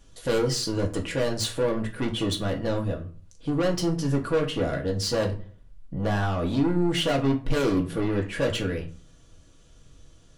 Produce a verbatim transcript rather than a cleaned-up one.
face so that the transformed creatures might know him. He went into the courtyard and said, "Now you shall be paid for your treachery."